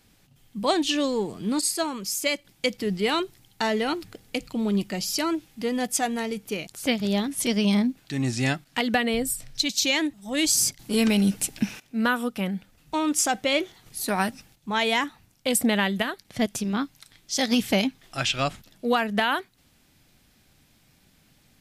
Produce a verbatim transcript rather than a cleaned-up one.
Bonjour, nous sommes sept étudiants à langue et communication de nationalité. Syrien, Syrien, Tunisien, Albanaise, Tchétchène, Russe, Yéménite, Marocaine. On s'appelle Souad, Maya, Esmeralda, Fatima, Sharifeh, Ashraf, Warda,